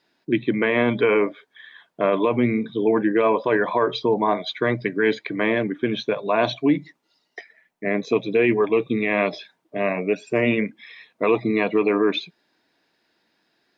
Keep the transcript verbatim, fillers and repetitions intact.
the command of uh, loving the Lord your God with all your heart, soul, mind, and strength, the greatest command. We finished that last week. And so today we're looking at uh, the same, or looking at rather verse